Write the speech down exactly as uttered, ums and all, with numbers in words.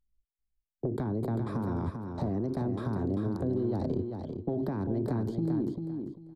โอกาสในการผ่าแผลในการผ่าเนี่ยมันก็จะใหญ่โอกาสในการที่